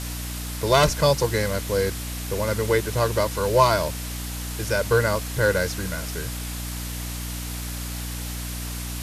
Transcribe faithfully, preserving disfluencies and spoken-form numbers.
The last console game I played, the one I've been waiting to talk about for a while, is that Burnout Paradise Remaster.